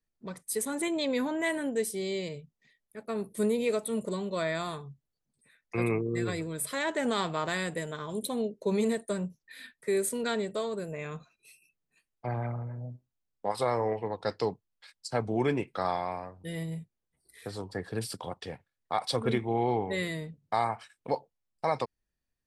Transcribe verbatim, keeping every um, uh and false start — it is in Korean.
마치 선생님이 혼내는 듯이 약간 분위기가 좀 그런 거예요. 그래서 내가 음, 이걸 사야 되나 말아야 되나 엄청 고민했던 그 순간이 떠오르네요. 아, 맞아요. 그럼 아까 또 잘 모르니까. 네. 그래서 되게 그랬을 것 같아요. 아, 저 음, 그리고, 네. 아, 뭐, 하나 더.